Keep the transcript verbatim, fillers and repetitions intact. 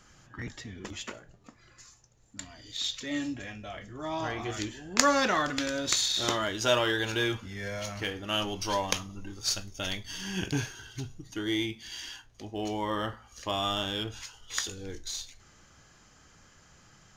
Grade two, you start. I stand and I draw. Very good, dude. Right, Artemis. Alright, is that all you're going to do? Yeah. Okay, then I will draw and I'm going to do the same thing. Three, four, five, six.